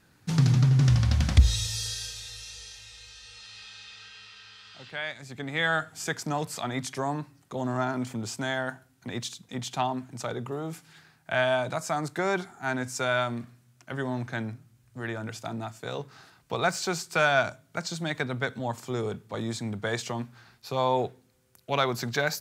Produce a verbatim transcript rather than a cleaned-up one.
Okay, as you can hear, six notes on each drum going around from the snare and each, each tom inside a groove. Uh, that sounds good, and it's um, everyone can really understand that feel. But let's just uh, let's just make it a bit more fluid by using the bass drum. So what I would suggest